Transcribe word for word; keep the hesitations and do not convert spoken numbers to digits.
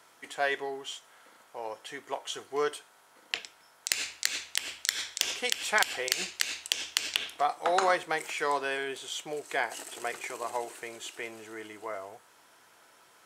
two tables or two blocks of wood. Keep tapping, but always make sure there is a small gap to make sure the whole thing spins really well.